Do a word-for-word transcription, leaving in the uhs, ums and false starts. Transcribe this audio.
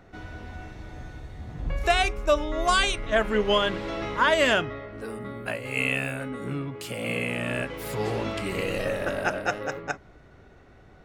Thank the light, everyone. I am the man who can't forget.